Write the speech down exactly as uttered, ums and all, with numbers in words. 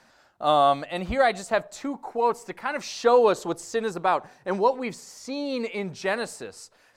Um, and here I just have two quotes to kind of show us what sin is about and what we've seen in Genesis.